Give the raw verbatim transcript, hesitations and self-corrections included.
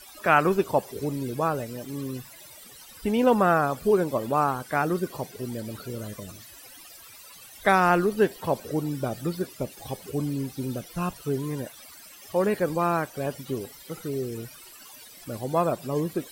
การรู้สึกขอบคุณหรือว่าอะไรเงี้ยทีนี้เรามาพูดกันก่อนว่าการรู้สึกขอบคุณเนี่ยมันคืออะไรก่อนการรู้สึกขอบคุณแบบรู้สึกแบบขอบคุณจริงๆแบบซาบซึ้งเนี่ยเขาเรียกกันว่า gratitude ก็คือหมายความว่าแบบเรารู้สึก